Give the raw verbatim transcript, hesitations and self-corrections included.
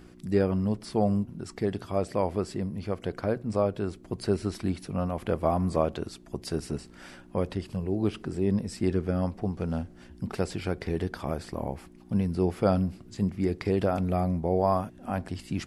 deren Nutzung des Kältekreislaufes eben nicht auf der kalten Seite des Prozesses liegt, sondern auf der warmen Seite des Prozesses. Aber technologisch gesehen ist jede Wärmepumpe eine, ein klassischer Kältekreislauf. Und insofern sind wir Kälteanlagenbauer eigentlich die